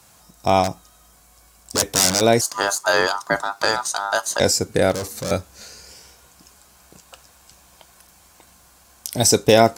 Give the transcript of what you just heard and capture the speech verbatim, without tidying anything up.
Uh, like to analyze as a pair of uh, as a pair